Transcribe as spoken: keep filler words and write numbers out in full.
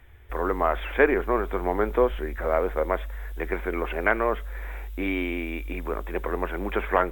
problemas serios, ¿no?, en estos momentos, y cada vez además le crecen los enanos y, y bueno, tiene problemas en muchos flancos